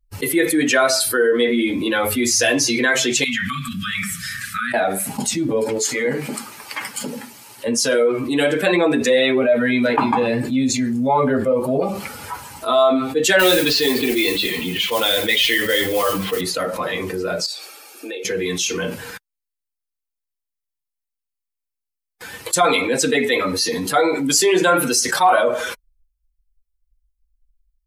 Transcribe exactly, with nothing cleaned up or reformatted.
If you have to adjust for maybe, you know, a few cents, you can actually change your vocal length. I have two vocals here. And so, you know, depending on the day, whatever, you might need to use your longer vocal. Um, but generally the bassoon is going to be in tune. You just want to make sure you're very warm before you start playing, because that's the nature of the instrument. Tonguing, that's a big thing on bassoon. Tongue, bassoon is done for the staccato.